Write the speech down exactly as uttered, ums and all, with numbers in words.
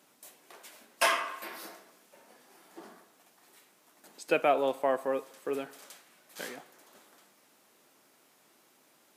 Step out a little far for, further. There you go.